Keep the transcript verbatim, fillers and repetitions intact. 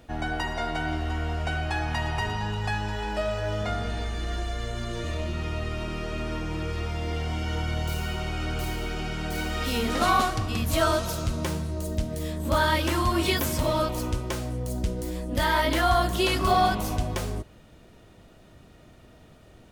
Кино идет, воюет сход, далекий год.